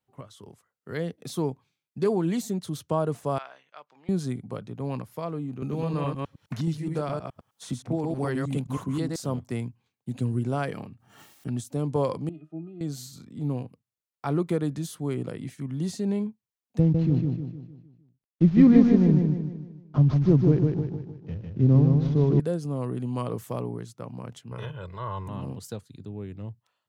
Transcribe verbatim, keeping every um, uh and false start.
crossover, right? So they will listen to Spotify, Apple Music, but they don't want to follow you. They don't want to give you that support where you can create something you can rely on. Understand? But me, for me, is, you know, I look at it this way. Like, if you're listening, thank you. If you're listening, I'm still grateful. You know? So it does not really matter followers that much, man. Yeah, no, no. Most definitely either way, you know?